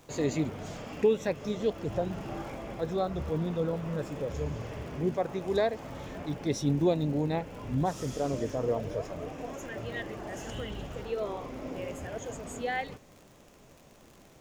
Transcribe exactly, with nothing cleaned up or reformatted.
Es decir, todos aquellos que están ayudando, poniendo el hombro en una situación muy particular y que sin duda ninguna, más temprano que tarde vamos a saber. ¿Cómo se mantiene la articulación con el Ministerio de Desarrollo Social?